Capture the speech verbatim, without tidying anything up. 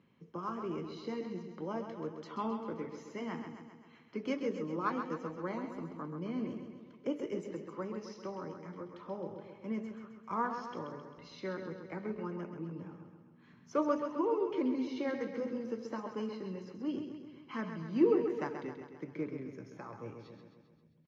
body and shed his blood to atone for their sins, to give his life as a ransom for many. It is the greatest story ever told, and it's our story to share it with everyone that we know. So with whom can you share the good news of salvation this week? Have you accepted the good news of salvation?